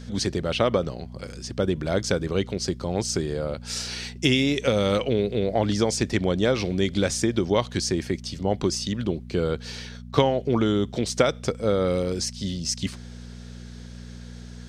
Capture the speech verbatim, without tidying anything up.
ou c'était machin, bah non, euh, c'est pas des blagues, ça a des vraies conséquences. Et, euh, et euh, on, on, en lisant ces témoignages, on est glacé de voir que c'est effectivement possible. Donc, euh, quand on le constate, euh, ce qui, ce qui